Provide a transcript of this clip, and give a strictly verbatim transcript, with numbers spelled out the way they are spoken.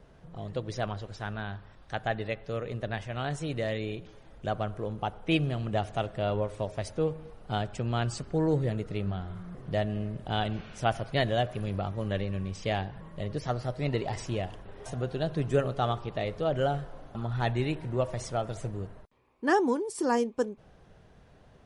uh, untuk bisa masuk ke sana. Kata direktur internasionalnya sih dari delapan puluh empat tim yang mendaftar ke Workflow Fest itu uh, cuman sepuluh yang diterima. Dan uh, salah satunya adalah tim Wima Agung dari Indonesia. Dan itu satu-satunya dari Asia. Sebetulnya tujuan utama kita itu adalah menghadiri kedua festival tersebut. Namun selain pen-